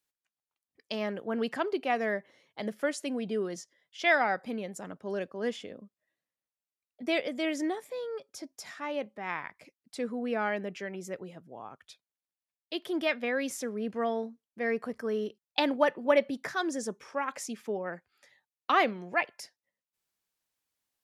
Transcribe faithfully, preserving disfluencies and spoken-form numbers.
And when we come together and the first thing we do is share our opinions on a political issue, there there's nothing to tie it back to who we are and the journeys that we have walked. It can get very cerebral very quickly, and what, what it becomes is a proxy for, I'm right.